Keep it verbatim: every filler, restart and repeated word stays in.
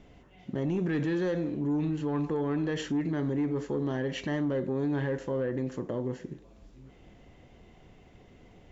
Many bridges and grooms want to earn their sweet memory before marriage time by going ahead for wedding photography.